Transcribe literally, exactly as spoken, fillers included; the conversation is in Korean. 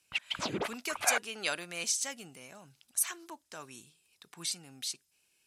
본격적인 여름의 시작인데요. 삼복더위, 또 보신 음식